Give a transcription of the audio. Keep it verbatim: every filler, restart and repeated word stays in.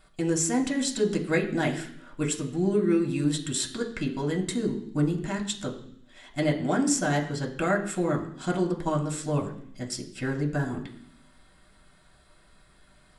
In the center stood the great knife, which the Boolooroo used to split people in two when he patched them, and at one side was a dark form huddled upon the floor and securely bound.